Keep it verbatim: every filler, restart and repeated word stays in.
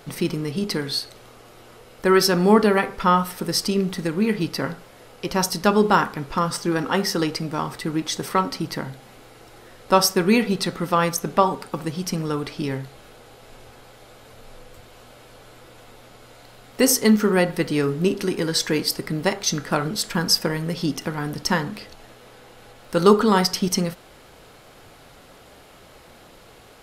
and feeding the heaters. There is a more direct path for the steam to the rear heater. It has to double back and pass through an isolating valve to reach the front heater. Thus the rear heater provides the bulk of the heating load here. This infrared video neatly illustrates the convection currents transferring the heat around the tank. The localized heating of